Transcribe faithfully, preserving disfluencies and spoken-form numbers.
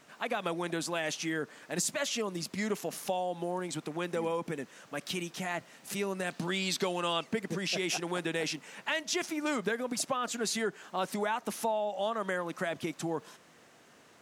I got my windows last year, and especially on these beautiful fall mornings with the window open and my kitty cat feeling that breeze going on. Big appreciation to Window Nation. And Jiffy Lube, they're going to be sponsoring us here uh, throughout the fall on our Maryland Crab Cake Tour.